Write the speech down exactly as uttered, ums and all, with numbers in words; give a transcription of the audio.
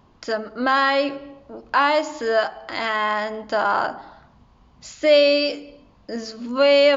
the my S and uh, C V